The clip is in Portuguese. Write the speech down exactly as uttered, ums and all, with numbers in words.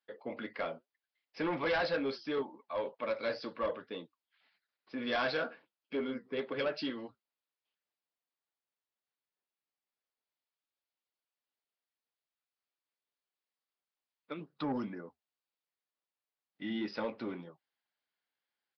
é complicado. Você não viaja no seu, para trás do seu próprio tempo. Você viaja pelo tempo relativo. É um túnel. Isso, é um túnel.